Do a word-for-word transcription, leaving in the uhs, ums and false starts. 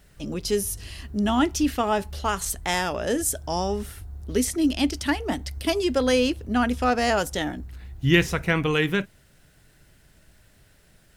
which is ninety-five plus hours of listening entertainment. Can you believe ninety-five hours, Darren? Yes, I can believe it.